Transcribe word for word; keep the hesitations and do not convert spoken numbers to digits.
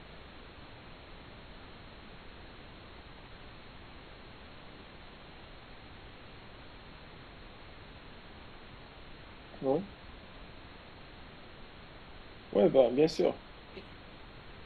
Ouais. Ouais, bah, bien sûr.